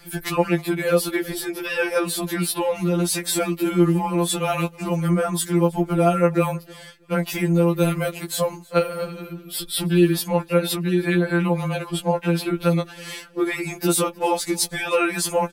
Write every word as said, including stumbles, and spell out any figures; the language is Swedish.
Förklaring till det, alltså det finns inte via hälsotillstånd eller sexuellt urval och sådär att långa män skulle vara populära bland, bland kvinnor och därmed liksom eh, så, så blir vi smartare, så blir det långa människor smartare i slutändan. Och det är inte så att basketspelare är smart.